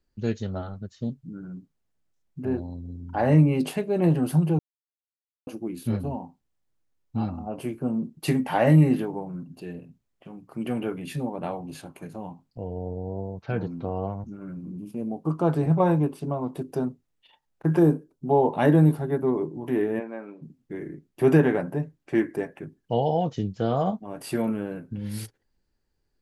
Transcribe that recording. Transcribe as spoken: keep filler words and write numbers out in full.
힘들지만, 그치? 음. 근데 어, 다행히 최근에 좀 성적 주고 음, 있어서 음, 아, 지금 지금 다행히 조금 이제 좀 긍정적인 신호가 나오기 시작해서 오, 잘 좀 됐다. 음, 이게 뭐 끝까지 해봐야겠지만 어쨌든 그때 뭐 아이러니하게도 우리 애는 그 교대를 간대 교육대학교 어, 진짜? 어, 지원을 음,